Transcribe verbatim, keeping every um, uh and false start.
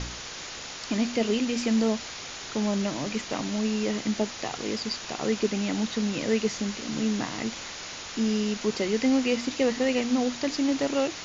en este reel diciendo como no, que estaba muy impactado y asustado y que tenía mucho miedo y que se sentía muy mal. Y pucha, yo tengo que decir que a pesar de que a mí me gusta el cine de terror,